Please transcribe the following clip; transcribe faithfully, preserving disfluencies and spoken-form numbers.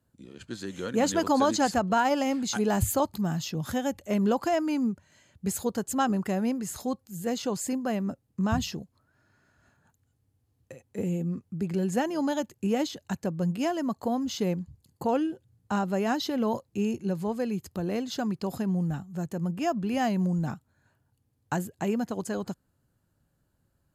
יש בזה היגיון. יש מקומות שאתה בא אליהם בשביל לעשות משהו, אחרת הם לא קיימים בזכות עצמם, הם קיימים בזכות זה שעושים בהם משהו. בגלל זה אני אומרת, יש, אתה מגיע למקום שכל ההוויה שלו היא לבוא ולהתפלל שם מתוך אמונה, ואתה מגיע בלי האמונה. אז האם אתה רוצה לראות